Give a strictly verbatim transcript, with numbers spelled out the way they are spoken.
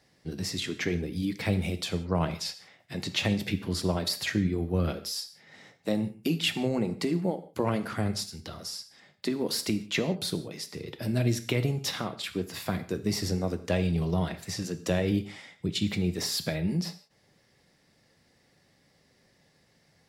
that this is your dream, that you came here to write and to change people's lives through your words, then each morning do what Bryan Cranston does. Do what Steve Jobs always did, and that is get in touch with the fact that this is another day in your life. This is a day which you can either spend